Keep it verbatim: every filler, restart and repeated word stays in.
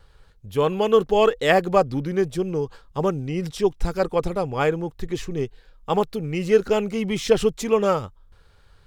জন্মানোর পর এক বা দু'দিনের জন্য আমার নির্চোখ থাকার কথাটা মায়ের মুখ থেকে শুনে আমার তো নিজের কানকেই বিশ্বাস হচ্ছিল না!